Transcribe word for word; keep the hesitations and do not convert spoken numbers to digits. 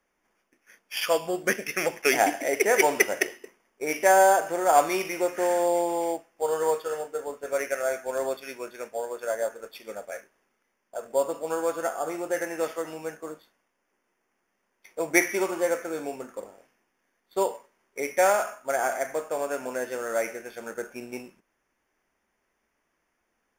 সব মুভমেন্টের মতোই হ্যাঁ এটা বন্ধ থাকে। এটা ধরুন আমি বিগত পনেরো বছরের মধ্যে বলতে পারি, কারণ আমি পনেরো বছরই বলছি, কারণ পনেরো বছর আগে অতটা ছিল না পাইল। গত পনেরো বছরে আমি বোধহয় এটা নিয়ে দশ বার মুভমেন্ট করেছি এবং ব্যক্তিগত জায়গা থেকে মুভমেন্ট করা হয়। সো এটা মানে একবার তো আমাদের মনে আছে আমরা রাইটার্সের সামনে প্রায় তিন দিন